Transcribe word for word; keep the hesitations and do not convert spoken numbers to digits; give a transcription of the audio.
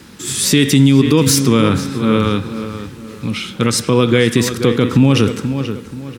Все эти неудобства, э, располагайтесь кто как может.